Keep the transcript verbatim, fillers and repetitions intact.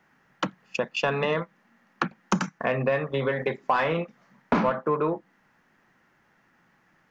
section name, and then we will define what to do.